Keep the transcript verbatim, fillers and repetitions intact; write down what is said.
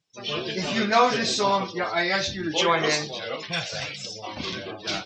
If you know this song, yeah, I ask you to join in.